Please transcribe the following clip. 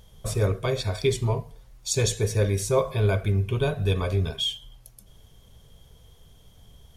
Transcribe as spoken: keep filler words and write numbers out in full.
Hacia el paisajismo, se especializó en la pintura de marinas.